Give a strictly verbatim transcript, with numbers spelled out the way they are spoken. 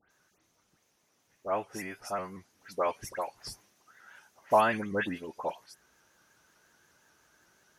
Wealthy is home to wealthy cost, a fine and medieval cost.